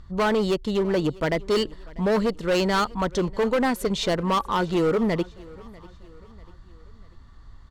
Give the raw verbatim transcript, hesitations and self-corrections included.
வாணி இயக்கியுள்ள இப்படத்தில் மோஹித் ரெய்னா மற்றும் கொங்கனா சென் ஷர்மா ஆகியோரும் நடிக்கிறார்கள்.